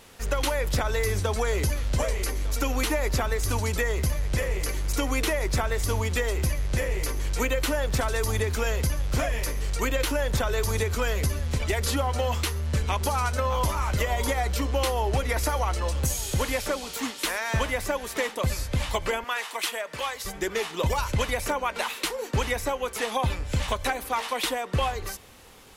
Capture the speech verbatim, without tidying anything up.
It's the wave, Charlie, it's the wave. Still we there, Charlie, still we there. Still we there, Charlie, still we there. We the claim, Charlie, we the claim. We the claim, Charlie, we the claim. Yeah, Jomo, Abano, yeah, yeah, Jubo. What do you say, Wano? What do you say with tweets? What do you say with status? Cobra Mine, Crochet boys, they make blogs. What do you say with that? What do you say with Teho? Kotai for Crochet boys.